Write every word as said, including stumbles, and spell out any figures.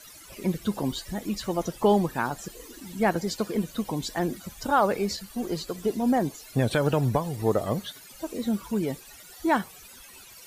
in de toekomst. Hè? Iets voor wat er komen gaat. Ja, dat is toch in de toekomst. En vertrouwen is, hoe is het op dit moment? Ja, zijn we dan bang voor de angst? Dat is een goeie. Ja,